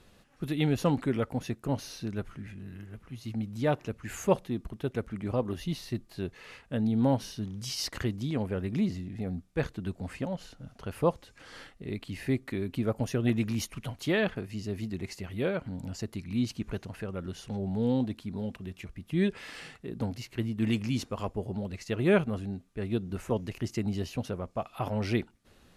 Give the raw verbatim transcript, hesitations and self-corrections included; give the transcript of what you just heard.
Il me semble que la conséquence la plus, la plus immédiate, la plus forte et peut-être la plus durable aussi, c'est un immense discrédit envers l'Église. Il y a une perte de confiance très forte et qui, fait que, qui va concerner l'Église tout entière vis-à-vis de l'extérieur. Cette Église qui prétend faire la leçon au monde et qui montre des turpitudes. Et donc discrédit de l'Église par rapport au monde extérieur. Dans une période de forte déchristianisation, ça ne va pas arranger